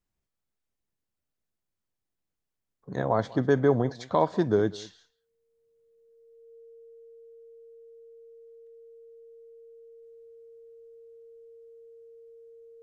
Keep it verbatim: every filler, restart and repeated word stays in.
É, eu acho que bebeu muito de Call of Duty.